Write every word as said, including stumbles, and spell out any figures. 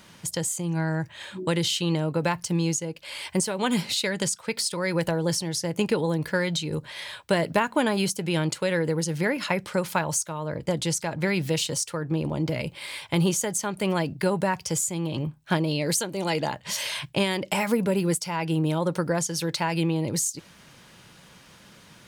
A singer, what does she know? Go back to music. And so I want to share this quick story with our listeners. I think it will encourage you. But back when I used to be on Twitter, there was a very high-profile scholar that just got very vicious toward me one day. And he said something like, go back to singing, honey, or something like that. And everybody was tagging me. All the progressives were tagging me. And it was